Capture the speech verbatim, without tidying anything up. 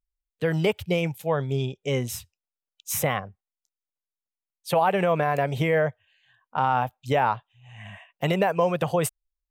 Their nickname for me is Sam. So I don't know, man. I'm here. Uh, yeah. And in that moment, the Holy